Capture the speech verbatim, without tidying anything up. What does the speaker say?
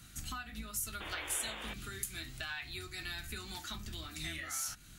It's part of your sort of like self-improvement that you're going to feel more comfortable on camera. Yes.